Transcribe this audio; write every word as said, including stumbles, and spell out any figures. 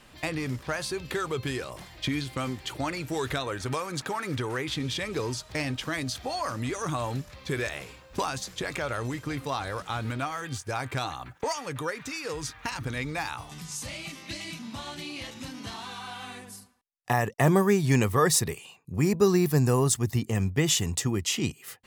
and impressive curb appeal. Choose from twenty-four colors of Owens Corning Duration shingles and transform your home today. Plus, check out our weekly flyer on Menards dot com for all the great deals happening now. Save big money at Menards. At Emory University, we believe in those with the ambition to achieve,